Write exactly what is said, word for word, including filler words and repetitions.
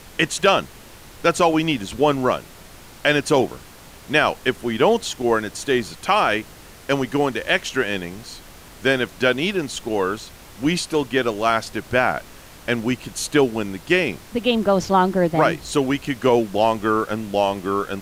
it's done. That's all we need is one run, and it's over. Now, if we don't score and it stays a tie and we go into extra innings, then if Dunedin scores, we still get a last at bat, and we could still win the game. The game goes longer then. Right, so we could go longer and longer and